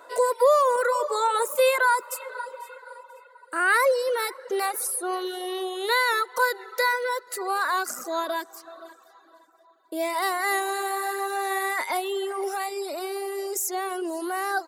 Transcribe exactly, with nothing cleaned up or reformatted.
القبور بعثرت علمت نفس ما قدمت وأخرت يا أيها الإنسان ما